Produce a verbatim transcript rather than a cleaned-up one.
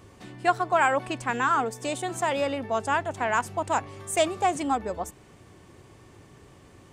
শিৱসাগৰ আৰক্ষী থানা আৰু ষ্টেচন চাৰিআলিৰ বজাৰ তথা ৰাজপথত চেনিটাইজিঙৰ ব্যৱস্থা